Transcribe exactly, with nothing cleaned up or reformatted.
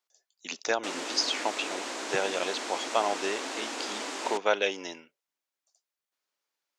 Il termine vice-champion derrière l'espoir finlandais Heikki Kovalainen.